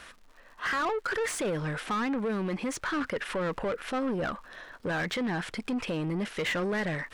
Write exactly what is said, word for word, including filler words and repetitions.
How could a sailor find room in his pocket for a portfolio large enough to contain an official letter?